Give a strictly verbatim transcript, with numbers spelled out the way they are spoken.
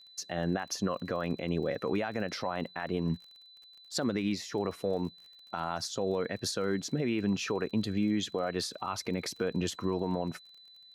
and that's not going anywhere. But we are going to try and add in some of these shorter form uh, solo episodes, maybe even shorter interviews where I just ask an expert and just grill them on